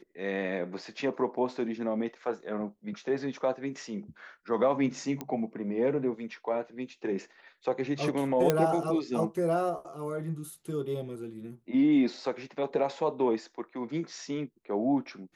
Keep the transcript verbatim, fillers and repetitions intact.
é, você tinha proposto originalmente, fazer, eram vinte e três, vinte e quatro e vinte e cinco. Jogar o vinte e cinco como primeiro, deu vinte e quatro e vinte e três. Só que a gente chegou numa outra Alterar, conclusão. alterar a ordem dos teoremas ali, né? Isso, só que a gente vai alterar só dois, porque o vinte e cinco, que é o último,